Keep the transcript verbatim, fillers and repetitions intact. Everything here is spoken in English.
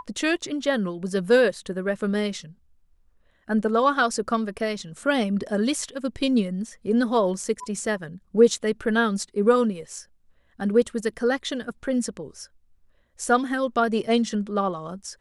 The Church in general was averse to the Reformation, and the Lower House of Convocation framed a list of opinions in the whole sixty-seven, which they pronounced erroneous, and which was a collection of principles, some held by the ancient Lollards,